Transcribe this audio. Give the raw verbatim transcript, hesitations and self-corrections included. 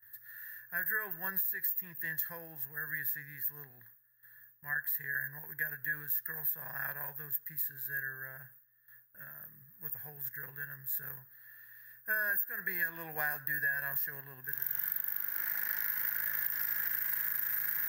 I've drilled one sixteenth inch holes wherever you see these little marks here, and what we got to do is scroll saw out all those pieces that are uh, um, with the holes drilled in them. So uh, it's going to be a little while to do that. I'll show a little bit of that.